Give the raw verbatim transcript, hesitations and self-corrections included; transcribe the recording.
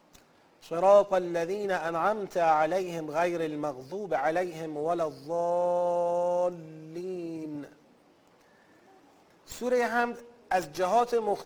صراط الذين أنعمت عليهم غير المغضوب عليهم ولا الضالين. سوره حمد از جهات مختلف